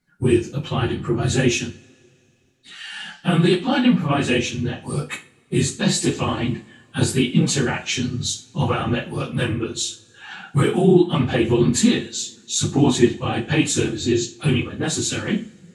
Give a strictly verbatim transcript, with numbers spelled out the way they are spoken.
with applied improvisation. And the applied improvisation network is best defined as the interactions of our network members. We're all unpaid volunteers, supported by paid services only when necessary,